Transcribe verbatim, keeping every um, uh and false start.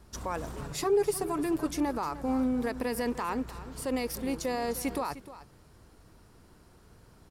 școală. Și am dorit să vorbim cu cineva, cu un reprezentant, să ne explice situația.